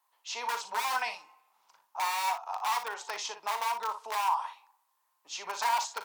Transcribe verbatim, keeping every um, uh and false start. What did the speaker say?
She was warning uh, others they should no longer fly. She was asked the